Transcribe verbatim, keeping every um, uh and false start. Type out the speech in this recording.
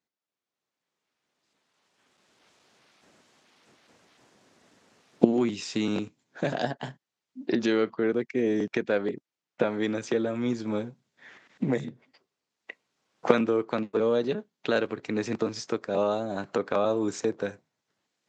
Uy, sí. Yo me acuerdo que que también también hacía la misma. Me cuando cuando vaya, claro, porque en ese entonces tocaba tocaba buseta.